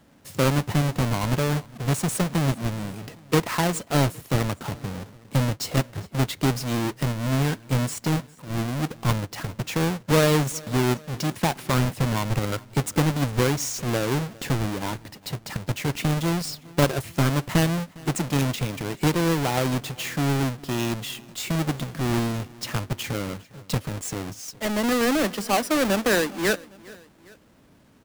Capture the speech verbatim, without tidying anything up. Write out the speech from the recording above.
Thermapen thermometer, this is something that you need. It has a thermocouple in the tip, which gives you a near instant read on the temperature, whereas your deep fat frying thermometer, it's going to be very slow to react to temperature changes, but a Thermapen, it's a game changer. It'll allow you to truly gauge to the degree temperature differences. And then Marina, just also remember, you're